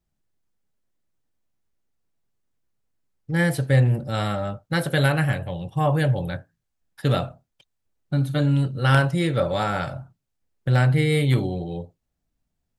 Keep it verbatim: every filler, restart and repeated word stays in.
น่าจะเป็นเอ่อน่าจะเป็นร้านอาหารของพ่อเพื่อนผมนะคือแบบมันจะเป็นร้านที่แบบว่าเป็นร้านที่อยู่